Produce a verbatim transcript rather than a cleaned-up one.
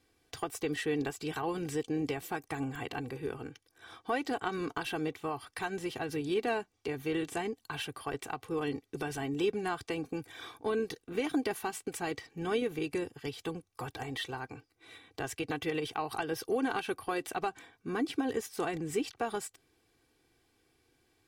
Trotzdem schön, dass die rauen Sitten der Vergangenheit angehören. Heute am Aschermittwoch kann sich also jeder, der will, sein Aschekreuz abholen, über sein Leben nachdenken und während der Fastenzeit neue Wege Richtung Gott einschlagen. Das geht natürlich auch alles ohne Aschekreuz, aber manchmal ist so ein sichtbares